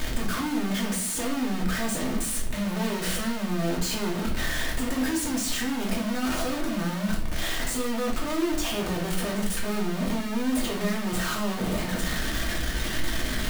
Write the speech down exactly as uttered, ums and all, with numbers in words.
The Queen has so many presents, and very fine too, that the Christmas tree could not hold them all. So they were put on a table before the throne and moved around with holly.